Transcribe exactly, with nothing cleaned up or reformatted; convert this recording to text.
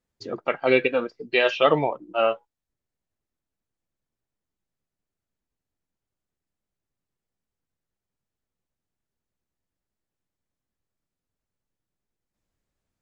انت اكتر حاجة كده بتحبيها شرم ولا؟